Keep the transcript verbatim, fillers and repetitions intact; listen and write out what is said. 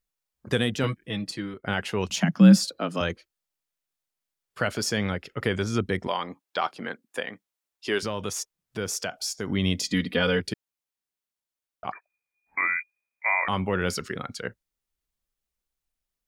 Then I jump into an actual checklist of like prefacing like, okay, this is a big, long document thing. Here's all the, the steps that we need to do together to onboard it as a freelancer.